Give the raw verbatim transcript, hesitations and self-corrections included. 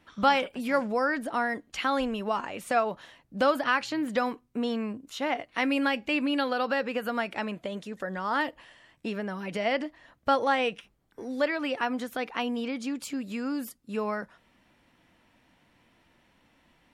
But one hundred percent. Your words aren't telling me why. So those actions don't mean shit. I mean, like, they mean a little bit because I'm like, I mean, thank you for not, even though I did. But, like, literally, I'm just like, I needed you to use your